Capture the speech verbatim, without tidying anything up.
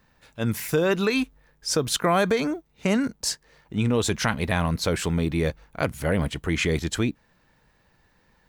And thirdly, subscribing, hint. And you can also track me down on social media. I'd very much appreciate a tweet.